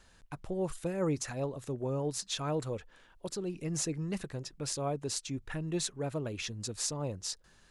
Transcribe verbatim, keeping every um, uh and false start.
A poor fairy tale of the world's childhood, utterly insignificant beside the stupendous revelations of science.